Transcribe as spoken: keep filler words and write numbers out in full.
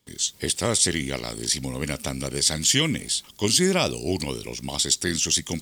Esta sería la decimonovena tanda de sanciones, considerado uno de los más extensos y complejos